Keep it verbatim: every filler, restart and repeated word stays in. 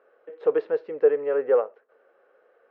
Co bychom s tím tedy měli dělat?